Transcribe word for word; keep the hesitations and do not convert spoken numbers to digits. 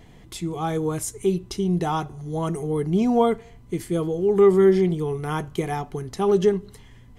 to i O S eighteen point one or newer. If you have an older version, you'll not get Apple Intelligent.